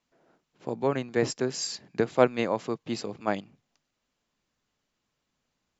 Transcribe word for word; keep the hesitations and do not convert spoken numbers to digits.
For bond investors the fund may offer peace of mind